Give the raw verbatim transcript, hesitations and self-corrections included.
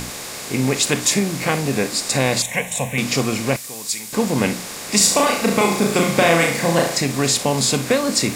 in which the two candidates tear strips off each other's records in government, despite the both of them bearing collective responsibility